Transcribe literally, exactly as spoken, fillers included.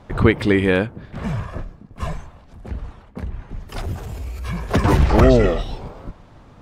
quickly here. Oh.